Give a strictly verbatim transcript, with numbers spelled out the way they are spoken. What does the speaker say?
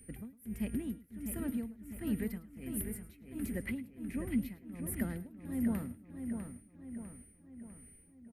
Advice and techniques from some of your favourite artists into the painting and drawing channel on Sky one nine one.